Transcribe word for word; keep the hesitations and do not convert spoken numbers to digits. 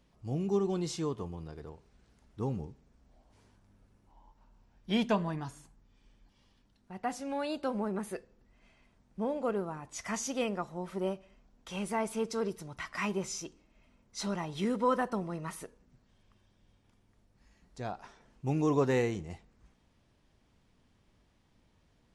モンゴル語にしようと思うんだけど、どう思う？いいと思います。私もいいと思います。モンゴルは地下資源が豊富で経済成長率も高いですし、将来有望だと思います。じゃあモンゴル語でいいね。